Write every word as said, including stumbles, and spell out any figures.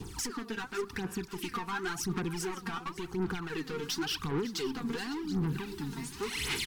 Psychoterapeutka, certyfikowana superwizorka, opiekunka merytoryczna szkoły. Dzień dobry. Dzień dobry, witam Państwa.